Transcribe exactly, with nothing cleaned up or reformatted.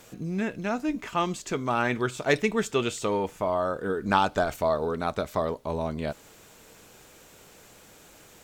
N- nothing comes to mind. We're I think we're still just so far, or not that far. We're not that far along yet.